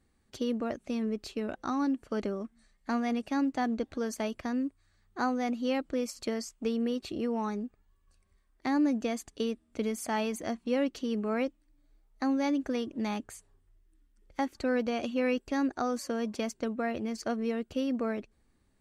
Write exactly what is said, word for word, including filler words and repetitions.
keyboard theme with your own photo, and then you can tap the plus icon, and then here please choose the image you want and adjust it to the size of your keyboard, and then click next. After that, here you can also adjust the brightness of your keyboard.